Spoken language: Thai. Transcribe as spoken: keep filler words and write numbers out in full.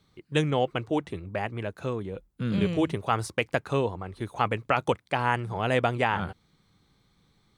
เรื่องโนบมันพูดถึง bad miracle เยอะหรือพูดถึงความ spectacle ของมันคือความเป็นปรากฏการณ์ของอะไรบางอย่าง